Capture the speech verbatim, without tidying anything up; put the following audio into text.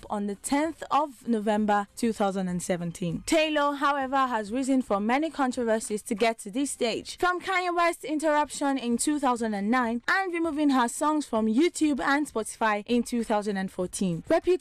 on the tenth of November two thousand seventeen. Taylor, however, has risen from many controversies to get to this stage. From Kanye West's interruption in two thousand nine and removing her songs from YouTube and Spotify in two thousand fourteen. Reputed